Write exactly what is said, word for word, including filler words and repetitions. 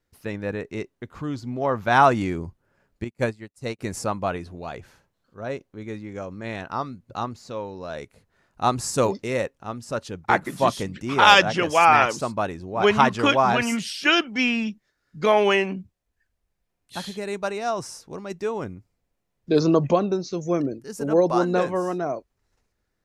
thing that it, it accrues more value because you're taking somebody's wife, right? Because you go, man, I'm I'm so like I'm so it. I'm such a big fucking deal. Hide I your can wives. Snatch somebody's wife. When hide you your could, wives. When you should be going. I could get anybody else. What am I doing? There's an abundance of women. There's the world abundance. will never run out.